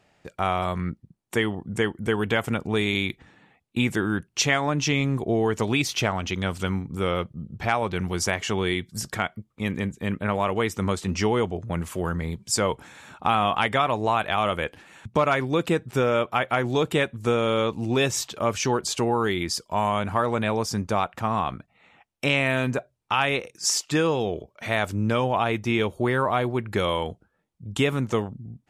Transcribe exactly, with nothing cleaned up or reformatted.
Um, they they they were definitely either challenging or the least challenging of them. The Paladin was actually in in, in a lot of ways the most enjoyable one for me. So uh, I got a lot out of it. But I look at the I, I look at the list of short stories on harlan ellison dot com, and I still have no idea where I would go given the